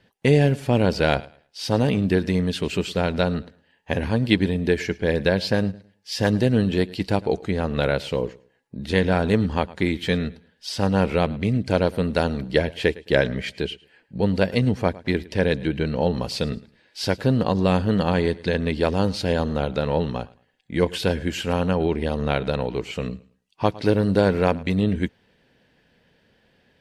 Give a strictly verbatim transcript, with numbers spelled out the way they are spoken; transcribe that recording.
Eğer faraza sana indirdiğimiz hususlardan herhangi birinde şüphe edersen, senden önce kitap okuyanlara sor. Celalim hakkı için sana Rabbin tarafından gerçek gelmiştir. Bunda en ufak bir tereddüdün olmasın. Sakın Allah'ın ayetlerini yalan sayanlardan olma. Yoksa hüsrana uğrayanlardan olursun. Haklarında Rabbinin hükmü